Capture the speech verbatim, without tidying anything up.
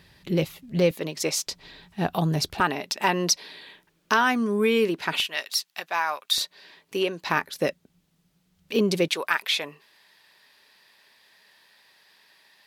live, live and exist uh, on this planet. And I'm really passionate about the impact that individual action